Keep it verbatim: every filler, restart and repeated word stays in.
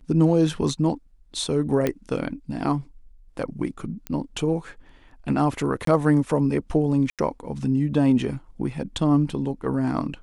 The noise was not so great, though, now that we could not talk, and after recovering from the appalling shock of the new danger, we had time to look around.